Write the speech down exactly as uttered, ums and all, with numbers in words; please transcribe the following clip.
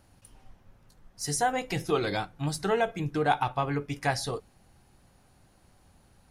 Se sabe que Zúñiga mostró la pintura a Pablo Picasso.